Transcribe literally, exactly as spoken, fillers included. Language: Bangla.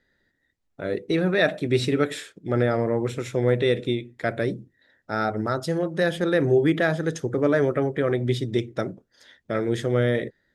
আর এইভাবে আর কি বেশিরভাগ স- মানে আমার অবসর সময়টাই আর কি কাটাই। আর মাঝে মধ্যে আসলে মুভিটা আসলে ছোটবেলায় মোটামুটি অনেক বেশি দেখতাম, কারণ ওই সময়